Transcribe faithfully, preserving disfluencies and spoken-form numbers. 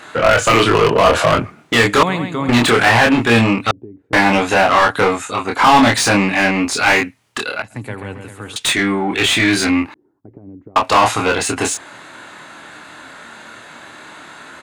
I thought it was really a lot of fun. Yeah, going going into it, I hadn't been a big fan of that arc of, of the comics, and, and I, I think I read the first two issues, and I kind of dropped off of it. I said, this